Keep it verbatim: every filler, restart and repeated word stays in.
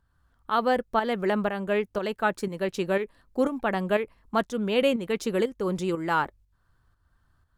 அவர் பல விளம்பரங்கள், தொலைக்காட்சி நிகழ்ச்சிகள், குறும்படங்கள் மற்றும் மேடை நிகழ்ச்சிகளில் தோன்றியுள்ளார்.